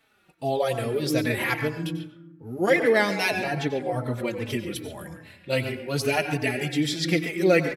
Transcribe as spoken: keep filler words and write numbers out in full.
All I know is that it happened right around that magical mark of when the kid was born. Like, was that the daddy juices kicking? Like,